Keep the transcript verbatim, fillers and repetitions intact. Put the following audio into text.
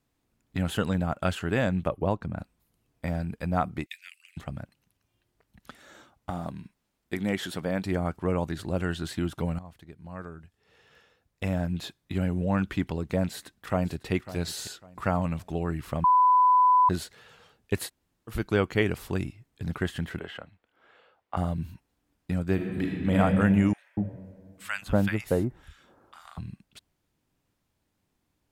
you know, certainly not ushered in, but welcome it and, and not be from it. Um, Ignatius of Antioch wrote all these letters as he was going off to get martyred. And, you know, he warned people against trying to take trying this to, crown of glory from because it's perfectly okay to flee in the Christian tradition. Um, you know, they may not earn you friends, friends of faith. Of faith. Um,